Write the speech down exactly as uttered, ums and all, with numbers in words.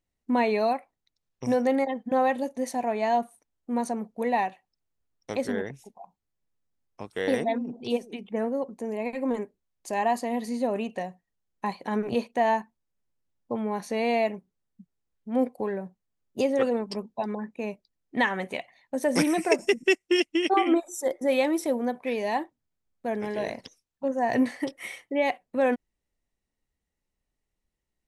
Mayor, Mm, no tener, no haber desarrollado masa muscular. Ok, Eso me preocupa. ok. Y, real- y, es- y tengo que- tendría que comenzar a hacer ejercicio ahorita. A, a mí está como hacer músculo. Y eso es lo Pero- que me preocupa más que... Nada, mentira. O sea, sí me preocupa. No, mi se- sería mi segunda prioridad, pero no lo Ok. es. O sea, sería, pero